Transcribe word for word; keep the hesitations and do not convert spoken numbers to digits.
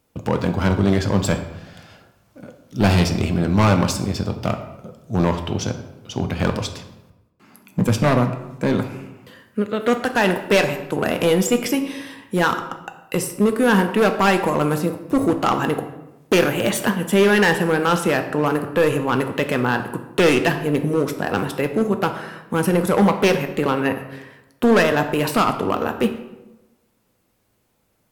Poiten, kun hän kuitenkin on se läheisin ihminen maailmassa, niin se tota, unohtuu se suhde helposti. Mitäs Noora, teillä? No, totta kai niin perhe tulee ensiksi. Ja nykyään työpaikoilla myös niin puhutaan vähän niin perheestä. Et se ei ole enää sellainen asia, että tullaan niin töihin vaan niin tekemään niin töitä ja niin muusta elämästä ei puhuta, vaan se, niin se oma perhetilanne tulee läpi ja saa tulla läpi.